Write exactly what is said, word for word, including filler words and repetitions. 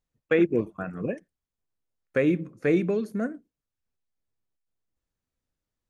Fablesman, ¿no ve? Fab- Fablesman.